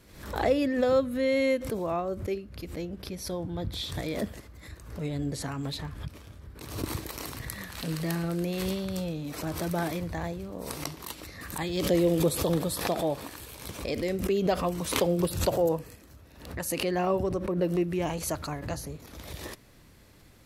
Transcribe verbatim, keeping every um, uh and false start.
I love it. Wow, thank you, thank you so much. Ayan. O yan, nasama siya. Ang dami. Patabain tayo. Ay, ito yung gustong gusto ko. Ito yung pinaka gustong gusto ko. Kasi kailangan ko ito pag nagbibiyahe sa car kasi